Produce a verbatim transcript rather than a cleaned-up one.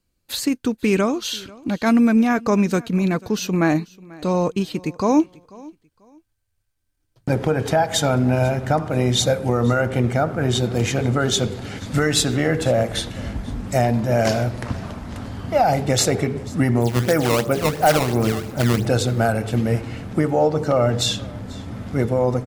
Ψή του πυρός, να κάνουμε μια ακόμη δοκιμή να ακούσουμε το ηχητικό. They put a tax on uh, companies that were American companies that they should have very very severe tax, and uh, yeah, I guess they could remove it. They will, but it, I don't really. I mean, it doesn't matter to me. We have all the cards. We have all the.